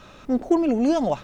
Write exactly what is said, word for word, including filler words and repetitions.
มึงพูดไม่รู้เรื่องวะ